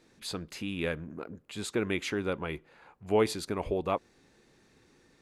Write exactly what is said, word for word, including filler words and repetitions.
some tea. I'm, I'm just going to make sure that my voice is going to hold up.